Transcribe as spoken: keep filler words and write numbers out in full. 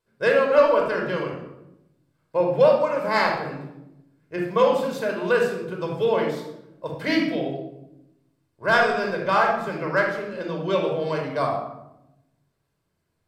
They don't know what they're doing. But what would have happened if Moses had listened to the voice of people rather than the guidance and direction and the will of Almighty God?